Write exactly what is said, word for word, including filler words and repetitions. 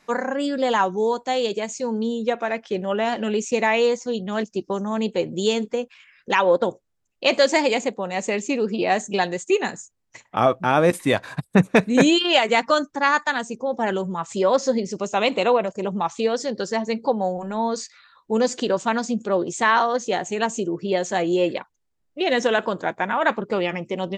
horrible, la bota y ella se humilla para que no le, no le hiciera eso y no, el tipo no, ni pendiente, la botó. Entonces ella se pone a hacer cirugías clandestinas. Ah, ah, bestia. Sí, allá contratan así como para los mafiosos y supuestamente, pero bueno, que los mafiosos entonces hacen como unos, unos quirófanos improvisados y hace las cirugías ahí ella. Y en eso la contratan ahora porque obviamente no,